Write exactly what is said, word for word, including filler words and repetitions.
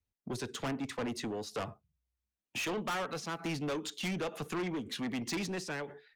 was the twenty twenty-two All-Star. Sean Barrett has had these notes queued up for three weeks. We've been teasing this out